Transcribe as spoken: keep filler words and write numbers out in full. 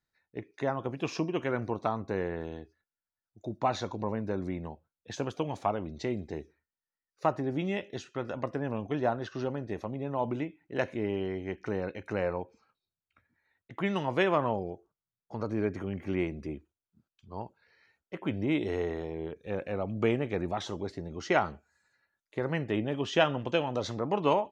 e che hanno capito subito che era importante occuparsi della compravendita del vino e sarebbe stato un affare vincente. Infatti le vigne appartenevano in quegli anni esclusivamente a famiglie nobili e clero, e quindi non avevano contatti diretti con i clienti, no? E quindi eh, era un bene che arrivassero questi negozianti. Chiaramente i negozianti non potevano andare sempre a Bordeaux,